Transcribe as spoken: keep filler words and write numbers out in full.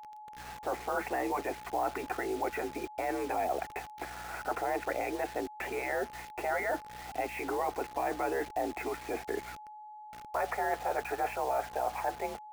Her first language is Sloppy Cree, which is the N dialect. Her parents were Agnes and Pierre Carrier, and she grew up with five brothers and two sisters. My parents had a traditional lifestyle of hunting,